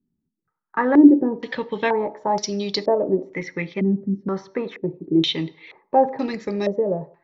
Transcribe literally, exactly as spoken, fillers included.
I learned about a couple of very exciting new developments this week in open source speech recognition, both coming from Mozilla.